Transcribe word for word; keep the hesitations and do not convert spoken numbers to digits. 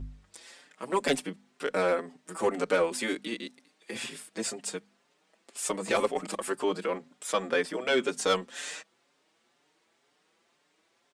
I'm not going to be um, recording the bells. You, you, if you've listened to some of the other ones that I've recorded on Sundays, you'll know that um,